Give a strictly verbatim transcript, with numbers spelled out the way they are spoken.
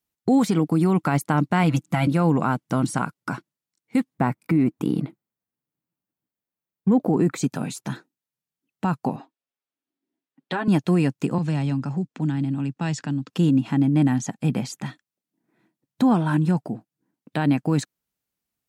Uusi luku julkaistaan päivittäin jouluaattoon saakka. Hyppää kyytiin. Luku yksitoista. Pako. Danja tuijotti ovea, jonka huppunainen oli paiskannut kiinni hänen nenänsä edestä. Tuolla on joku, Danja kuiskasi